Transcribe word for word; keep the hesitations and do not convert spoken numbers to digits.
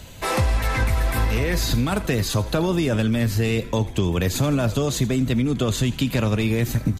Es martes, octavo día del mes de octubre. Son las dos y veinte minutos. Soy Quique Rodríguez.